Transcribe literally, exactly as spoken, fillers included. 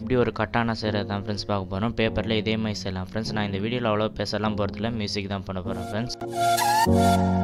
இப்படி ஒரு கட்டான செய்கிறது தான் ஃப்ரெண்ட்ஸ் பார்க்க போகிறோம். பேப்பரில் இதே மாதிரி செய்யலாம் ஃப்ரெண்ட்ஸ். நான் இந்த வீடியோவில் அவ்வளோ பேசலாம் போகிறதில்ல, மியூசிக் தான் பண்ண போகிறேன் ஃப்ரெண்ட்ஸ்.